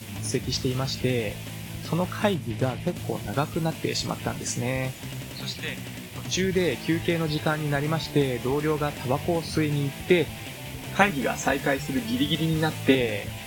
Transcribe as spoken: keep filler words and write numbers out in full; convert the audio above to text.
席していまして、その会議が結構長くなってしまったんですね。そして途中で休憩の時間になりまして、同僚がタバコを吸いに行って、会議が再開するギリギリになって